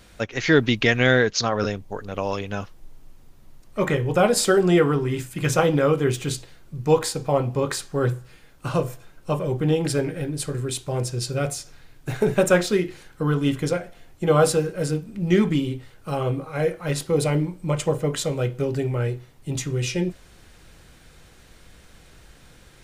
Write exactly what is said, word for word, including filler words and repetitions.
Like if you're a beginner, it's not really important at all, you know? Okay, well, that is certainly a relief because I know there's just books upon books worth of of openings and, and sort of responses. So that's that's actually a relief because I, you know, as a as a newbie, um, I I suppose I'm much more focused on like building my intuition.